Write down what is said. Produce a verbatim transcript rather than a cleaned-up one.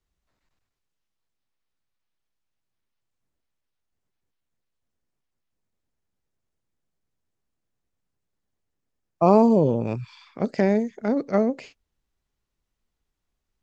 Oh, okay. Oh, okay.